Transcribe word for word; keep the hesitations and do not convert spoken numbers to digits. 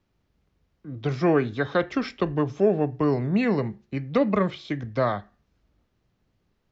Джой, я хочу чтобы Вова был милым и добрым всегда.